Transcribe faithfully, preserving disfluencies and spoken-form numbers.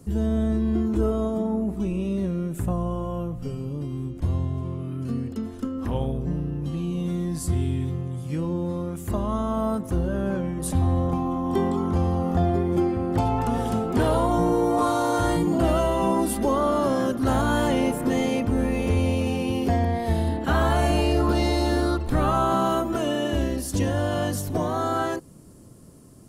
Even though we're far apart, home is in your Father's heart. No one knows what life may bring. I will promise just one.